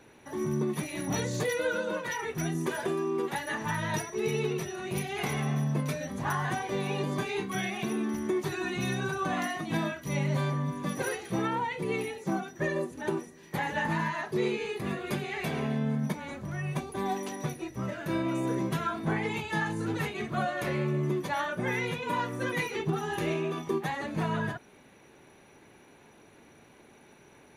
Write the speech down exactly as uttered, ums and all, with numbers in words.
We wish you Merry Christmas and a Happy New Year. Good tidings we bring to you and your kids. Good tidings for Christmas and a Happy New Year. Now bring us a biggie pudding. Now bring us a biggie pudding. Now bring us a biggie pudding. And God